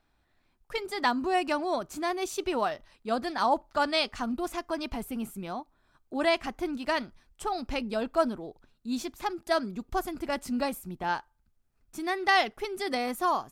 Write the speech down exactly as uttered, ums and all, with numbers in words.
퀸즈 남부의 경우 지난해 십이월 팔십구 건의 강도 사건이 발생했으며 올해 같은 기간 총 백십 건으로 이십삼 점 육 퍼센트가 증가했습니다. 지난달 퀸즈 내에서